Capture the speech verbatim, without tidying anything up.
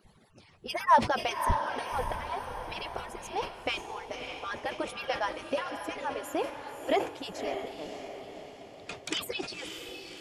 इधर आपका pencil holder होता है, मेरे पास इसमें पेन होल्डर है, मार्कर कुछ भी लगा लेते हैं और फिर हम इससे वृत्त खींच लेते हैं। तीसरी चीज